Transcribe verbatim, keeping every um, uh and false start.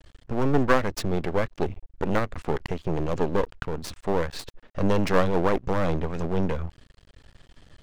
The woman brought it to me directly, but not before taking another look towards the forest, and then drawing a white blind over the window.